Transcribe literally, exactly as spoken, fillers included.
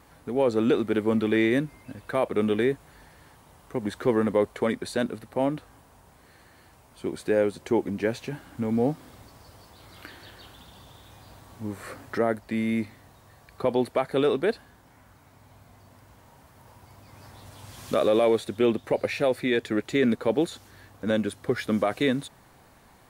There was a little bit of underlaying, uh, carpet underlay, probably covering about twenty percent of the pond. So it was there as a token gesture, no more. We've dragged the cobbles back a little bit. That'll allow us to build a proper shelf here to retain the cobbles and then just push them back in.